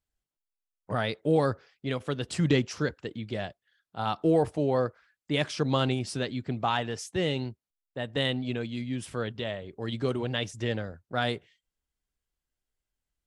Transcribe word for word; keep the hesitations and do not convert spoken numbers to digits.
right? Or, you know, for the two-day trip that you get, uh, or for the extra money so that you can buy this thing that then, you know, you use for a day, or you go to a nice dinner, right?